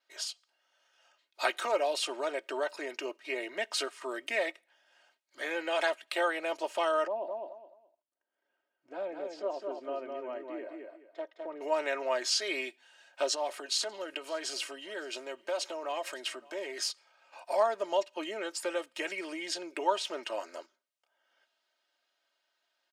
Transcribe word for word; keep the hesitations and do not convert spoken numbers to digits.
I could also run it directly into a P A mixer for a gig, and not have to carry an amplifier at all. That in itself is not a new idea. Tech twenty-one N Y C has offered similar devices for years, and their best-known offerings for bass are the multiple units that have Geddy Lee's endorsement on them.